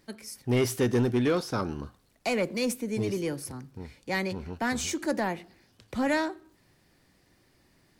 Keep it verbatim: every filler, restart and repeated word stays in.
Ne istediğini biliyorsan mı? Evet, ne istediğini ne biliyorsan. Hı. Yani hı hı. ben şu kadar para